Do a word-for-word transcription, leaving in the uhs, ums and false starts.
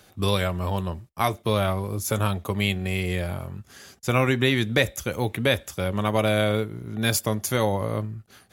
börjar med honom. Allt börjar sen han kom in i... Um, sen har det blivit bättre och bättre. Men det var det nästan två... Um,